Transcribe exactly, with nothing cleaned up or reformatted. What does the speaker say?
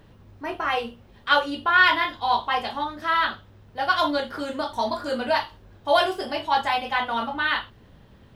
ไม่ไปเอาอีป้านั่นออกไปจากห้องข้างๆแล้วก็เอาเงินคืนของเมื่อคืนมาด้วยเพราะว่ารู้สึกไม่พอใจในการนอนมากๆ